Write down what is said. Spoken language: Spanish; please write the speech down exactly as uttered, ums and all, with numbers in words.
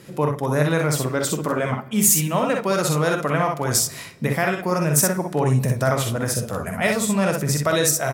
por poderle resolver su problema. Y si no le puede resolver el problema, pues dejar el cuero en el cerco por intentar resolver ese problema. Eso es una de las principales